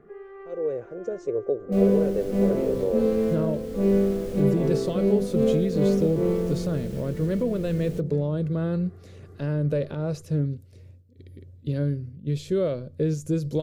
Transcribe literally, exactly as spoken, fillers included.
하루에 한 잔씩은 꼭 먹어야 되는 사람이어서. Now, the disciples of Jesus thought the same, right? Remember when they met the blind man and they asked him, you know, Yeshua, is this blind